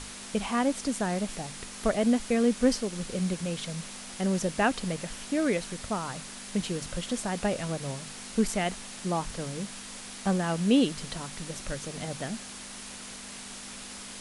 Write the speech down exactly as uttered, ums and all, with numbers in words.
It had its desired effect, for Edna fairly bristled with indignation, and was about to make a furious reply when she was pushed aside by Elinor, who said, loftily, "Allow me to talk to this person, Edna."